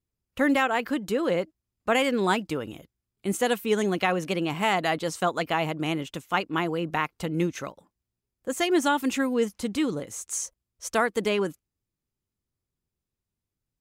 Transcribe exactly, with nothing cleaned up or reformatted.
Turned out I could do it, but I didn't like doing it. Instead of feeling like I was getting ahead, I just felt like I had managed to fight my way back to neutral. The same is often true with to-do lists. Start the day with